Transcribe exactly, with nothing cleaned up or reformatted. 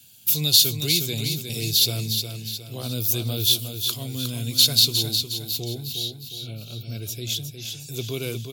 Mindfulness of breathing is um, one of the most common and accessible forms uh, of meditation. The Buddha